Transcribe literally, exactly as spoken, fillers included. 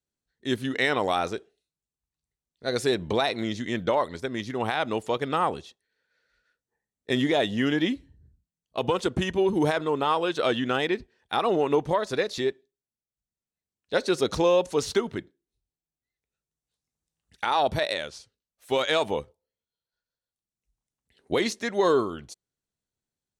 if you analyze it. Like I said, black means you in darkness. That means you don't have no fucking knowledge. And you got unity. A bunch of people who have no knowledge are united. I don't want no parts of that shit. That's just a club for stupid. I'll pass forever. Wasted words.